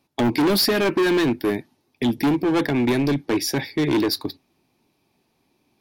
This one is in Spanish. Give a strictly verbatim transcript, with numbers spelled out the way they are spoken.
Aunque no sea rápidamente, el tiempo va cambiando el paisaje y las costumbres.